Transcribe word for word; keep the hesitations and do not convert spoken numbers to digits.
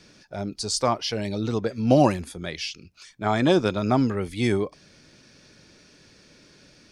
um, to start sharing a little bit more information. Now, I know that a number of you